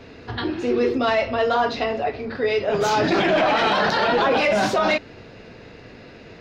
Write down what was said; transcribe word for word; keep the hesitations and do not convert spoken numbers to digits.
See, with my, my large hand, I can create a large hand. I get sonic